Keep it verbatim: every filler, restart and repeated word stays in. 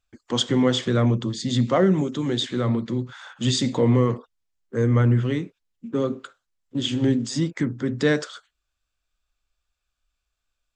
parce que moi, je fais la moto aussi. J'ai pas une moto, mais je fais la moto. Je sais comment euh, manœuvrer. Donc, je me dis que peut-être